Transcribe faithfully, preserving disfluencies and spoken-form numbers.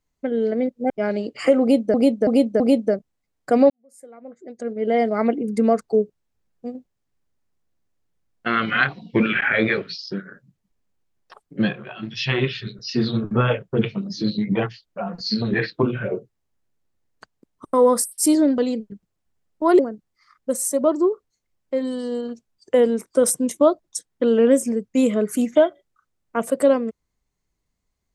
عمل لامين يامال يعني حلو جدا جدا جدا جدا. كمان بص اللي عمله في انتر ميلان وعمل ايه في دي ماركو. مم. انا معاك في كل حاجه، بس ما انا شايف إن السيزون ده يختلف عن السيزون ده، عن السيزون ده في كل حاجه. هو السيزون ده هو اللي بس برضو ال- التصنيفات اللي نزلت بيها الفيفا على فكرة